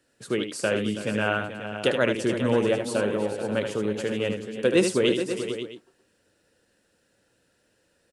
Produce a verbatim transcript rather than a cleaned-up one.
week, so you can uh, get ready to ignore the episode or, or make sure you're tuning in. But this week,